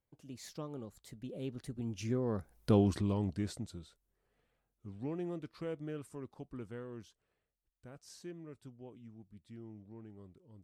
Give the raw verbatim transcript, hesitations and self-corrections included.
strong enough to be able to endure those long distances. Running on the treadmill for a couple of hours, that's similar to what you would be doing running on the, on